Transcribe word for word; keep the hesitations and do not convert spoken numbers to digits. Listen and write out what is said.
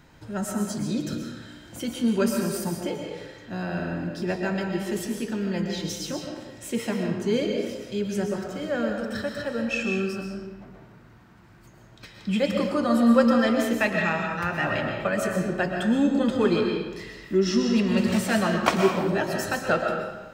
vingt centilitres. C'est une boisson santé euh, qui va permettre de faciliter quand même la digestion. C'est fermenté et vous apporter euh, de très très bonnes choses. Du lait de coco dans une boîte en alu, c'est pas grave. Ah bah ouais, mais le problème c'est qu'on ne peut pas tout contrôler. Le jour où ils vont mettre ça dans les petits bocs en verre, ce sera top.